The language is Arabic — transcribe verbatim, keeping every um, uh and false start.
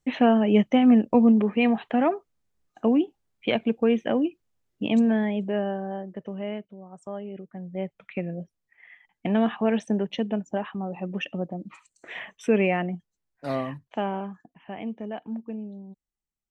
شايفة يا تعمل اوبن بوفيه محترم قوي، في اكل كويس قوي، يا اما يبقى جاتوهات وعصاير وكنزات وكده بس. انما حوار السندوتشات ده انا صراحة ما بحبوش ابدا. سوري يعني. اه. ف... فانت لا، ممكن